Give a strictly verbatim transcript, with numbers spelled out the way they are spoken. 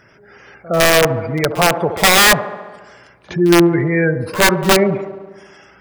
of the Apostle Paul to his protege,